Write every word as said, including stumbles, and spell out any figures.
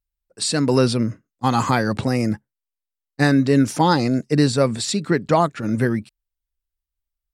symbolism on a higher plane, and in fine, it is of secret doctrine very